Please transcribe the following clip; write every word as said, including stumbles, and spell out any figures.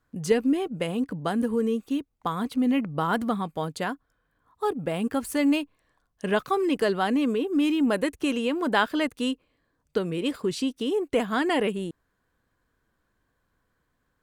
جب میں بینک بند ہونے کے پانچ منٹ بعد وہاں پہنچا اور بینک افسر نے رقم نکلوانے میں میری مدد کے لیے مداخلت کی تو میری خوشی کی انتہا نہ رہی۔